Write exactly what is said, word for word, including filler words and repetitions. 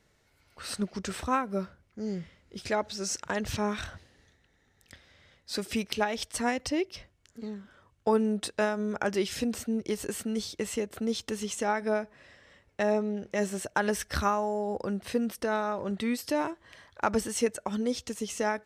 Das ist eine gute Frage. Hm. Ich glaube, es ist einfach so viel gleichzeitig. Ja. Und ähm, also ich finde es ist nicht, ist jetzt nicht, dass ich sage, ähm, es ist alles grau und finster und düster, aber es ist jetzt auch nicht, dass ich sage,